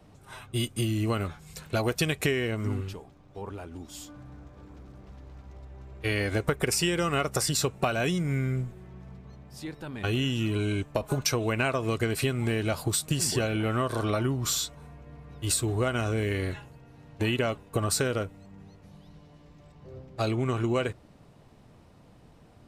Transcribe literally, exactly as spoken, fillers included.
Y, y bueno, la cuestión es que... Lucho por la luz. Eh, después crecieron, Arthas hizo paladín. Ciertamente. Ahí el papucho buenardo que defiende la justicia, el honor, la luz. Y sus ganas de, de ir a conocer algunos lugares